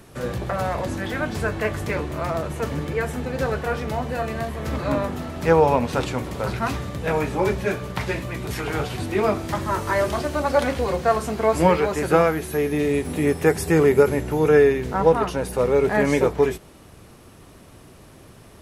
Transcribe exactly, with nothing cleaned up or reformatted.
Osveživač za tekstil, sad ja sam to vidjela, tražim ovdje, ali ne znam... Evo ovamo, sad ću vam pokazati. Evo izvolite, Technic osveživač tekstila. Aha, a jel može to na garnituru? Htjela sam prositi posebno. Može ti zavise i tekstili, garniture, odlična je stvar, verujte mi, mi ga koristimo.